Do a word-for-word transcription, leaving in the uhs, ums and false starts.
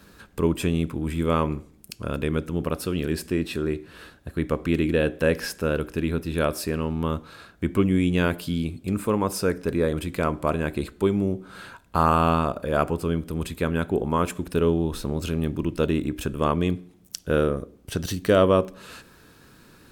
proučení používám, dejme tomu, pracovní listy, čili takový papíry, kde je text, do kterého ty žáci jenom vyplňují nějaké informace, které já jim říkám, pár nějakých pojmů, a já potom jim k tomu říkám nějakou omáčku, kterou samozřejmě budu tady i před vámi předříkávat.